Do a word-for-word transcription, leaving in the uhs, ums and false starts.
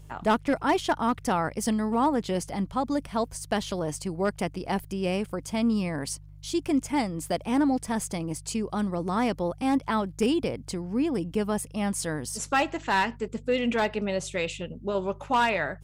Doctor Aisha Akhtar is a neurologist and public health specialist who worked at the F D A for ten years. She contends that animal testing is too unreliable and outdated to really give us answers. Despite the fact that the Food and Drug Administration will require